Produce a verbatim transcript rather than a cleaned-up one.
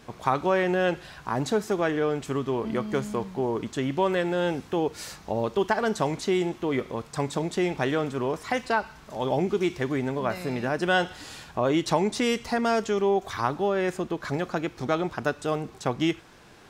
과거에는 안철수 관련 주로도 음. 엮였었고 있죠. 이번에는 또, 어, 또 다른 정치인 또 정, 정치인 관련주로 살짝 언급이 되고 있는 것 같습니다. 네. 하지만 어, 이 정치 테마주로 과거에서도 강력하게 부각은 받았던 적이